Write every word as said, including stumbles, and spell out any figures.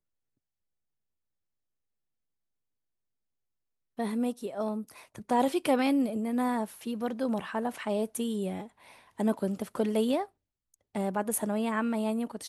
فهماكي اه. طب تعرفي كمان ان انا في برضو مرحلة في حياتي، آه، انا كنت في كلية، آه، بعد ثانوية عامة يعني، وكنت